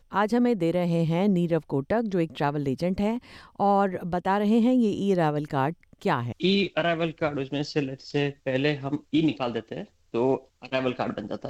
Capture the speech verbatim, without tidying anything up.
आज हमें दे रहे हैं नीरव कोटक, जो एक ट्रैवल एजेंट है, और बता रहे हैं ये ई अराइवल कार्ड क्या है। ई अराइवल कार्ड, उसमें से लेट्स से पहले हम ई निकाल देते हैं तो अराइवल कार्ड बन जाता है।